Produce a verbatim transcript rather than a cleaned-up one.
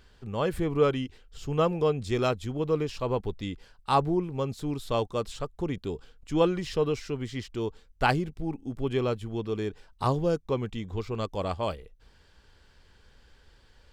নয় ফেব্রুয়ারি সুনামগঞ্জ জেলা যুবদলের সভাপতি আবুল মনসুর শওকত স্বাক্ষরিত চুয়াল্লিশ সদস্য বিশিষ্ট তাহিরপুর উপজেলা যুবদলের আহ্বায়ক কমিটি ঘোষণা করা হয়